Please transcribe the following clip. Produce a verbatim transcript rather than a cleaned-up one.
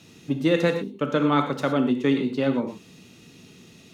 jeetati total ma ko caɓanɗe joyi e jeegom